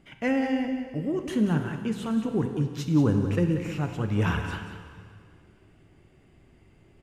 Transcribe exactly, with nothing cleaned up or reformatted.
um go thwe nama e tshwanetse gore e tšewe ntle le hlatswa diatla